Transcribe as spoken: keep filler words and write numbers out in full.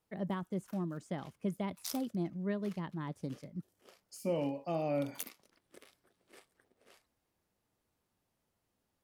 about this former self, because that statement really got my attention. So, uh,